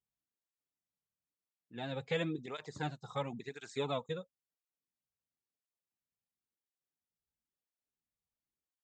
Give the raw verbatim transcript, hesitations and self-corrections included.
لا، انا بتكلم دلوقتي في سنه التخرج، بتدرس رياضه او كده؟